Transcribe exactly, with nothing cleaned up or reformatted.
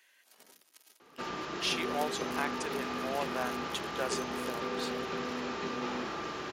She also acted in more than two dozen films.